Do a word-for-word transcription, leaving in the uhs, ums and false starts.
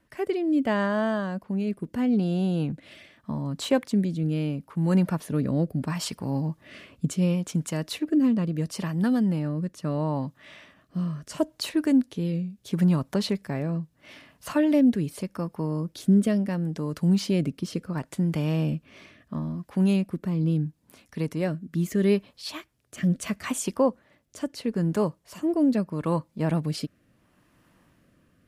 축하드립니다. 공일구팔 님. 어, 취업 준비 중에 굿모닝 팝스로 영어 공부하시고 이제 진짜 출근할 날이 며칠 안 남았네요. 그렇죠? 어, 첫 출근길 기분이 어떠실까요? 설렘도 있을 거고 긴장감도 동시에 느끼실 것 같은데 어, 공일구팔 님 그래도요. 미소를 샥 장착하시고 첫 출근도 성공적으로 열어보시